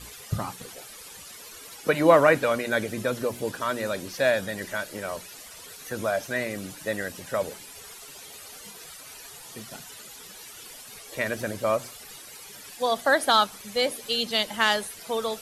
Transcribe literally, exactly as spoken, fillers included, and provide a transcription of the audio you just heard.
profitable. But you are right, though. I mean, like, if he does go full Kanye, like you said, then you're kind of, you know, it's his last name, then you're into trouble. Big time. Candace, any thoughts? Well, first off, this agent has total